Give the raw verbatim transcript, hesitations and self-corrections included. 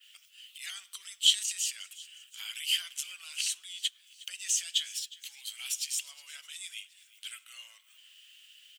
Jan Kulič šesťdesiat a Richard Zelenáš Sulíč päťdesiatšesť plus Rastislavovia meniny. Drgo.